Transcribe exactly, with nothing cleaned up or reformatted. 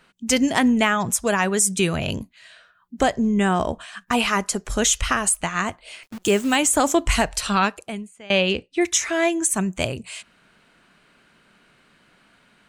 didn't announce what I was doing. But no, I had to push past that, give myself a pep talk and say, you're trying something.